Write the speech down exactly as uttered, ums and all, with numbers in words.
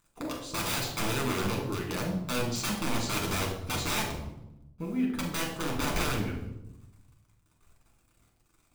Of course, I asked mine over and over again, and something he said about this album when we had come back from Bethlehem.